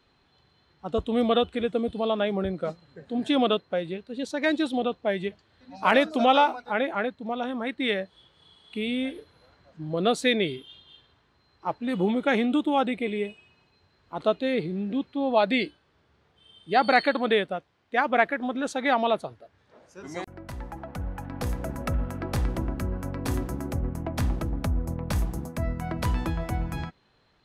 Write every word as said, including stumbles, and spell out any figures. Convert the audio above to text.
आता तुम्ही मदत केली तर मी तुम्हाला नाही म्हणेन का? तुमची मदत पाहिजे, तशी सगळ्यांचीच मदत पाहिजे. आणि तुम्हाला आणि आणि तुम्हाला हे माहिती आहे की मनसेने आपली भूमिका हिंदुत्ववादी केली आहे. आता ते हिंदुत्ववादी या ब्रॅकेटमध्ये येतात, त्या ब्रॅकेटमधले सगळे आम्हाला चालतात.